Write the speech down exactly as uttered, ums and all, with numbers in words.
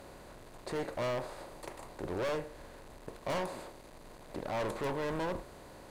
take off the delay, off, get out of program mode,